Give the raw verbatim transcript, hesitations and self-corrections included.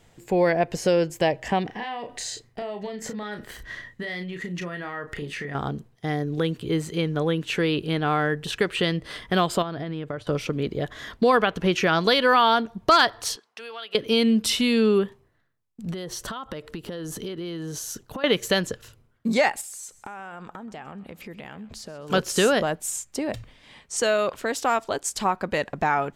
for episodes that come out uh, once a month, then you can join our Patreon. And link is in the link tree in our description and also on any of our social media. More about the Patreon later on, but do we want to get into this topic because it is quite extensive? Yes. Um, I'm down if you're down. So let's, let's do it. Let's do it. So first off, let's talk a bit about